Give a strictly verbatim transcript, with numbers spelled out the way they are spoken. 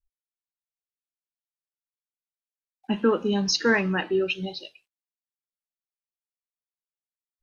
I thought the unscrewing might be automatic.